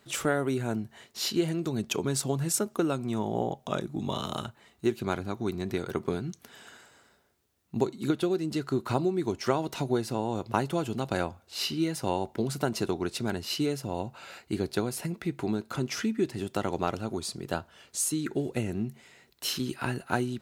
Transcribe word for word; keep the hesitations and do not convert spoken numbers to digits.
contrary한 시의 행동에 좀에서 온 했었걸랑요. 아이고 마 이렇게 말을 하고 있는데요, 여러분. 뭐 이것저것 이제 그 가뭄이고 droughta고 해서 많이 도와줬나 봐요. 시에서 봉사단체도 그렇지만 시에서 이것저것 생필품을 contribute 해줬다라고 말을 하고 있습니다. C O N T R I